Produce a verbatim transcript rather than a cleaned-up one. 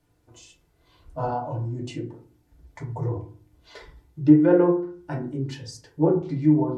uh, on YouTube to grow. Develop an interest. What do you want